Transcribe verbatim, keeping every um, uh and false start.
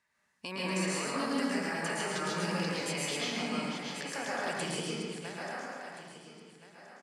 Именно сегодня вы хотите должны быть, который определит